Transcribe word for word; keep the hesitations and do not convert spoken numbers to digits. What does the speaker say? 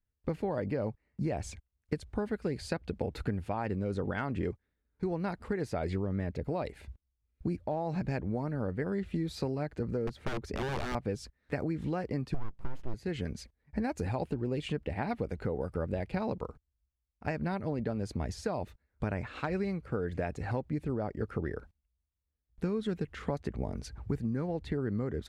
Before I go, yes, it's perfectly acceptable to confide in those around you who will not criticize your romantic life. We all have had one or a very few select of those folks in the office that we've let into our personal decisions, and that's a healthy relationship to have with a coworker of that caliber. I have not only done this myself, but I highly encourage that to help you throughout your career. Those are the trusted ones with no ulterior motives